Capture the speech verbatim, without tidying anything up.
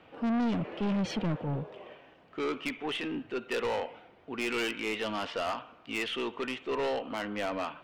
흠이 없게 하시려고 그 기쁘신 뜻대로 우리를 예정하사 예수 그리스도로 말미암아